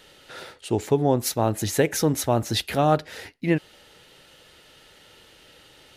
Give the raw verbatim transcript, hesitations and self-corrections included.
so fünfundzwanzig, sechsundzwanzig Grad. Ihnen